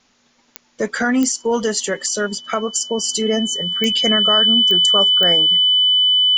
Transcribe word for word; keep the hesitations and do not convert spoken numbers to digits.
The Kearney School District serves public school students in pre-kindergarten through twelfth grade.